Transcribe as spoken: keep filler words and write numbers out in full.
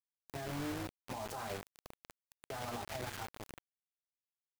งั้นหมอจ่ายยาละหลอดให้นะครับ